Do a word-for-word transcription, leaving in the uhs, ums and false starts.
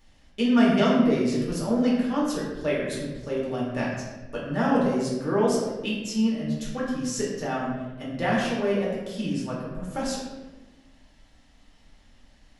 In my young days, it was only concert players who played like that, but nowadays girls eighteen and twenty sit down and dash away at the keys like a professor.